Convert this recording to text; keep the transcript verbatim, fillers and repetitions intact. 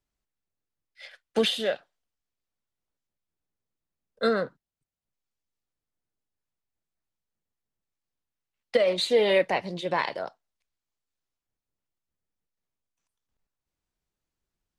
不是。嗯。对，是百分之百的。